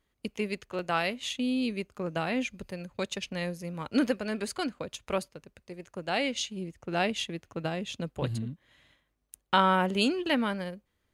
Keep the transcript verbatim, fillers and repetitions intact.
І ти відкладаєш її, відкладаєш, бо ти не хочеш нею займатися. Ну, типу, не обов'язково не хочеш, просто типу, ти відкладаєш її, відкладаєш і відкладаєш на потім. Угу. А лінь для мене